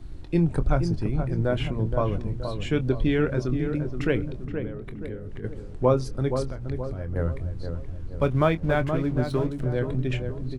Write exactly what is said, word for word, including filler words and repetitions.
Incapacity in national politics should appear as a leading trait of American character was unexpected by Americans, but might naturally result from their conditions.